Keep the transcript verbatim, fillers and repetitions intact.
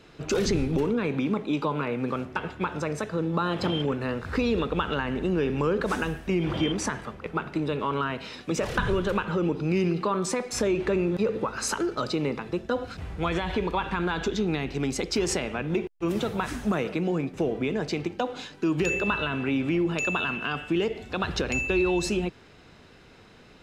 Chuỗi trình bốn ngày bí mật e-com này mình còn tặng các bạn danh sách hơn ba trăm nguồn hàng. Khi mà các bạn là những người mới, các bạn đang tìm kiếm sản phẩm để các bạn kinh doanh online, mình sẽ tặng luôn cho các bạn hơn một nghìn concept xây kênh hiệu quả sẵn ở trên nền tảng TikTok. Ngoài ra khi mà các bạn tham gia chuỗi trình này thì mình sẽ chia sẻ và định hướng cho các bạn bảy cái mô hình phổ biến ở trên TikTok, từ việc các bạn làm review hay các bạn làm affiliate, các bạn trở thành ca o xê hay